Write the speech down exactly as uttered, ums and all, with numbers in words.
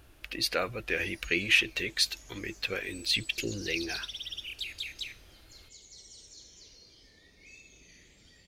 ist aber der hebräische Text um etwa ein Siebtel länger.